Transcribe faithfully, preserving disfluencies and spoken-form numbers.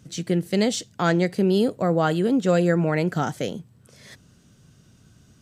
that you can finish on your commute or while you enjoy your morning coffee.